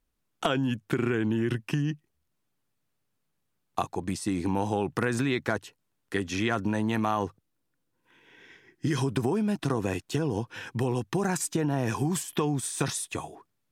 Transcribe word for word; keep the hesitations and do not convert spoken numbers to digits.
ani trenírky. Ako by si ich mohol prezliekať, keď žiadne nemal. Jeho dvojmetrové telo bolo porastené hustou srsťou.